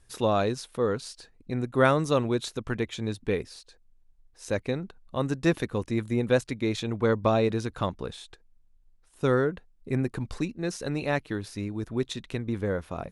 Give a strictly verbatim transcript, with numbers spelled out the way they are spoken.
lies, first, in the grounds on which the prediction is based. Second, on the difficulty of the investigation whereby it is accomplished. Third, in the completeness and the accuracy with which it can be verified.